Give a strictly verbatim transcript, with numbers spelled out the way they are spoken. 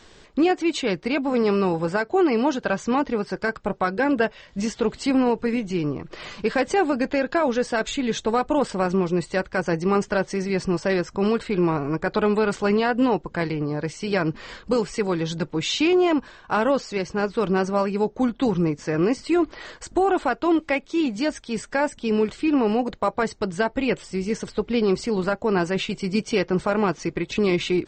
не отвечает требованиям нового закона и может рассматриваться как пропаганда деструктивного поведения. И хотя в ВГТРК уже сообщили, что вопрос о возможности отказа от демонстрации известного советского мультфильма, на котором выросло не одно поколение россиян, был всего лишь допущением, а Россвязьнадзор назвал его культурной ценностью, споров о том, какие детские сказки и мультфильмы могут попасть под запрет в связи со вступлением в силу закона о защите детей от информации, причиняющей